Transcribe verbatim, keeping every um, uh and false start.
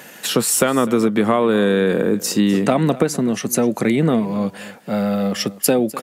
Що сцена, де забігали ці... Там написано, що це Україна, що це